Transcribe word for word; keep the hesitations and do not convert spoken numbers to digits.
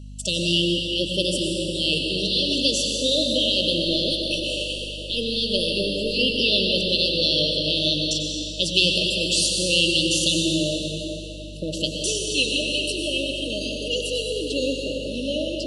Stunning outfit is on point. Love this full vibe and look. I love it. You're right in with what I love. And as we approach spring and summer, perfect. Thank you. I think today we kind of, it's a little joyful, you know?